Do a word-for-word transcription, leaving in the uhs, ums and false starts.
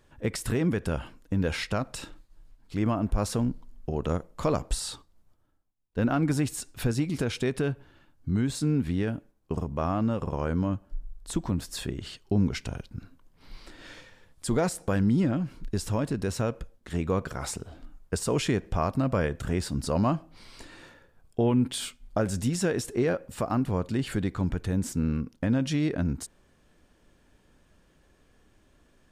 Extremwetter in der Stadt, Klimaanpassung oder Kollaps. Denn angesichts versiegelter Städte müssen wir urbane Räume zukunftsfähig umgestalten. Zu Gast bei mir ist heute deshalb Gregor Grassl, Associate Partner bei Drees und Sommer. Und als dieser ist er verantwortlich für die Kompetenzen Energy and